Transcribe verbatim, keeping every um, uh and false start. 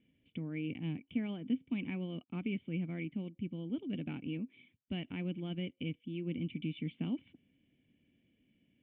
story. Uh, Carol, at this point, I will obviously have already told people a little bit about you, but I would love it if you would introduce yourself.